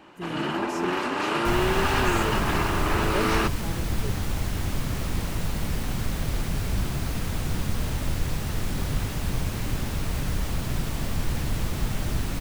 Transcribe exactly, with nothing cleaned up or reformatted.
They are also